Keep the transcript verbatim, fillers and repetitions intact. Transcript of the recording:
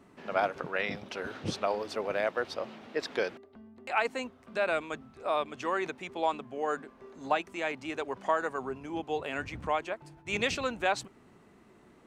no matter if it rains or snows or whatever, so it's good. I think that a, ma a majority of the people on the board like the idea that we're part of a renewable energy project. The initial investment